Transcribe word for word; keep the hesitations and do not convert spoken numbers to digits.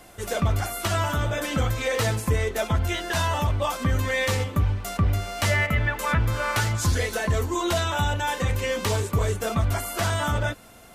Them a cassa, but me not hear them say them a kidnap, but me rain. Yeah, me want straight like the ruler, now they came boys, boys them a cassa.